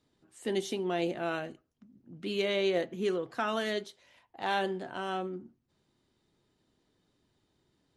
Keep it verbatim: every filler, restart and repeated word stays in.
finishing my uh, B A at Hilo College, and um,